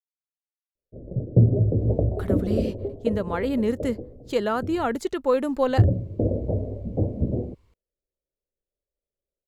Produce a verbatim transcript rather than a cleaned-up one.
கடவுளே, இந்த மழைய நிறுத்து, எல்லாத்தையும் அடிச்சிட்டு போயிடும் போல.